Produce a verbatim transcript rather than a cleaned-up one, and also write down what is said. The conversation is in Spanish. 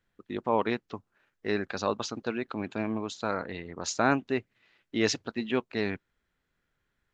platillo favorito. El casado es bastante rico, a mí también me gusta eh, bastante. Y ese platillo que